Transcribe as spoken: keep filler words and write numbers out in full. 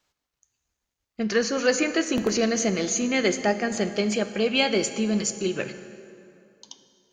Entre sus recientes incursiones en el cine destacan Sentencia previa de Steven Spielberg.